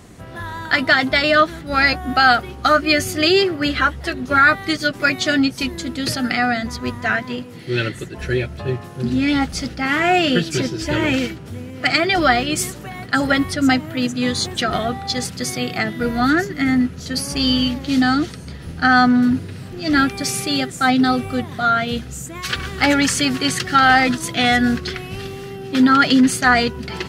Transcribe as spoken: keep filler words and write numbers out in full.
I got day off work, but obviously we have to grab this opportunity to do some errands with Daddy. We're going to put the tree up too. Yeah, today. Christmas today. But anyways, I went to my previous job just to see everyone and to see, you know, um, you know, to see a final goodbye. I received these cards and, you know, inside